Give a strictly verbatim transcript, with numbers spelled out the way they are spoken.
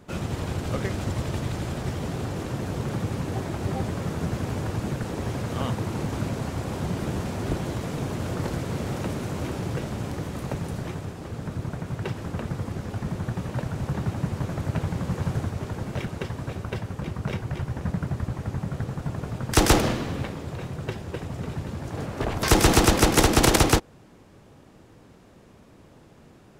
Okay. Oh.